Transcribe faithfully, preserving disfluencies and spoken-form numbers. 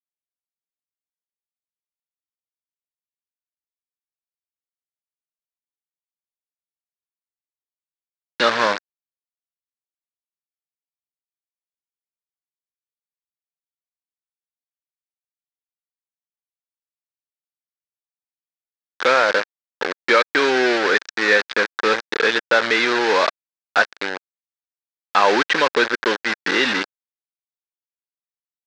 Aham. Cara, o pior que o esse Etienne Curry, ele tá meio assim, a última coisa que eu vi dele